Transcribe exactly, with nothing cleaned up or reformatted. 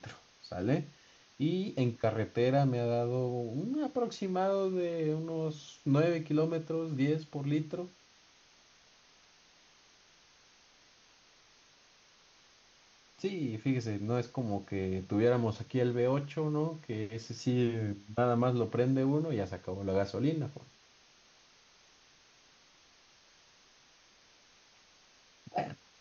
¿sale? Y en carretera me ha dado un aproximado de unos nueve kilómetros, diez por litro. Sí, fíjese, no es como que tuviéramos aquí el V ocho, ¿no? Que ese sí, nada más lo prende uno y ya se acabó la gasolina, pues.